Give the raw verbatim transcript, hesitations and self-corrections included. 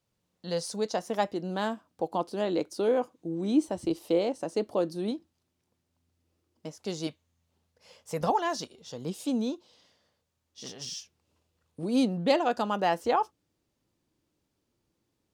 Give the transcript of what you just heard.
le switch assez rapidement pour continuer la lecture. Oui, ça s'est fait, ça s'est produit. Mais ce que j'ai... C'est drôle, hein? J'ai... Je l'ai fini. Je... Je... Oui, une belle recommandation.